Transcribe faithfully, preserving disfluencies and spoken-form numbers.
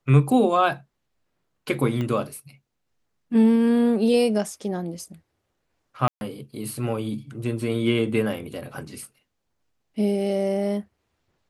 向こうは結構インドアですね。うーん、家が好きなんですね。はい。いつもいい、全然家出ないみたいな感じですね。へえ。